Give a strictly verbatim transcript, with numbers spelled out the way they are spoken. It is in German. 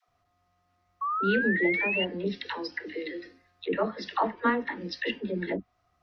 Nebenblätter werden nicht ausgebildet, jedoch ist oftmals eine zwischen den Blättern